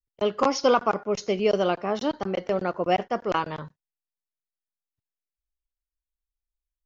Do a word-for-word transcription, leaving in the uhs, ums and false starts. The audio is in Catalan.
El cos de la part posterior de la casa també té una coberta plana.